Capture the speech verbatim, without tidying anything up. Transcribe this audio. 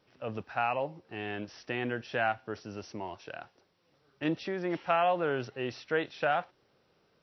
of the paddle and standard shaft versus a small shaft. In choosing a paddle, there's a straight shaft.